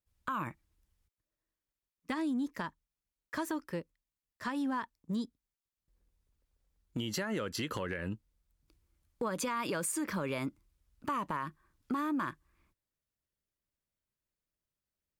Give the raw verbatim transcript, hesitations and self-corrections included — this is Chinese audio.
二、だいに課、家族、会話に。你家有几口人？我家有四口人，爸爸、妈妈。